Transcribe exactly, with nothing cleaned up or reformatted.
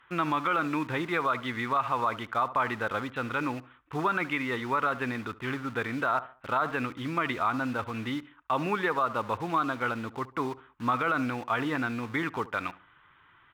ತನ್ನ ಮಗಳನ್ನು ಧೈರ್ಯವಾಗಿ ವಿವಾಹವಾಗಿ ಕಾಪಾಡಿದ ರವಿಚಂದ್ರನು ಭುವನಗಿರಿಯ ಯುವರಾಜನೆಂದು ತಿಳಿದುದರಿಂದ ರಾಜನು ಇಮ್ಮಡಿ ಆನಂದ ಹೊಂದಿ ಅಮೂಲ್ಯವಾದ ಬಹುಮಾನಗಳನ್ನು ಕೊಟ್ಟು ಮಗಳನ್ನು ಅಳಿಯನನ್ನು ಬೀಳ್ಕೊಟ್ಟನು.